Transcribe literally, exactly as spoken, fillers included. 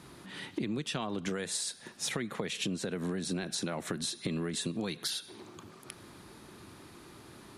in which I'll address three questions that have arisen at St Alfred's in recent weeks.